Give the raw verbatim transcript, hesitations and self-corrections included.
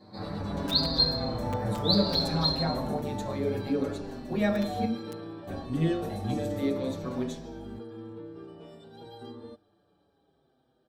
As one of the top California Toyota dealers, we have a huge of new and used vehicles from which